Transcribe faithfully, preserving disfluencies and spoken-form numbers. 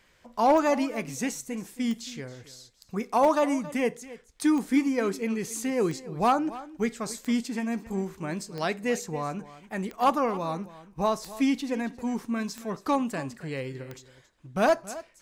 Already existing features. We already did two videos in this series. One which was features and improvements, like this one, and the other one was features and improvements for content creators. But